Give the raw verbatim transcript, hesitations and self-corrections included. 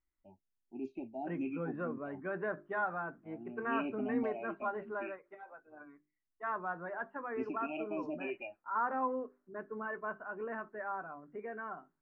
और उसके बाद अरे मैगी को गजब भूनता भाई हूँ। गजब, क्या बात की, हाँ, कितना ये एक सुनने में नंबर इतना आइटम स्वादिष्ट लग रहा है, क्या बता रहे हैं। क्या बात भाई, अच्छा भाई एक जैसे बात तुम्हारा सुन कौन लो, सा मैं बाइक है? आ रहा हूँ, मैं तुम्हारे पास अगले हफ्ते आ रहा हूँ, ठीक है ना।